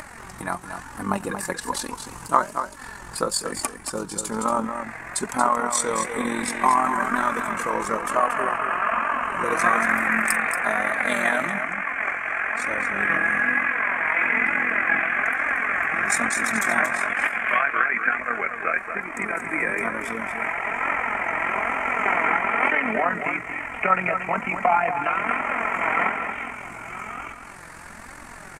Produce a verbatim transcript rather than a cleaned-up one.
you know, I might get it fixed. We'll see. Alright, alright. So let's see. So just turn it on to power. So it is on right now. The controls are up top here. That is on uh, A M. So that's the sensors and channels. Live or anytime on our website, C B C dot C A. Warranty starting at twenty-five dollars.